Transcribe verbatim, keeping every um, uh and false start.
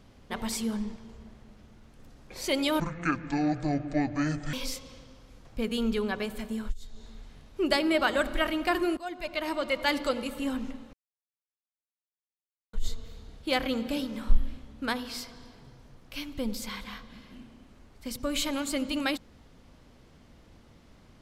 La pasión. Señor, porque todo podedes. Pedinlle unha vez a Dios. Daime valor para arrincar dun golpe cravo de tal condición. E arrinqueino, mais quen pensara? Despois xa non sentín máis